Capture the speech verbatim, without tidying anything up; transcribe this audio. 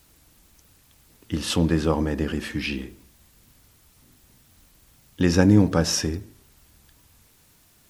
Ils sont désormais des réfugiés. Les années ont passé,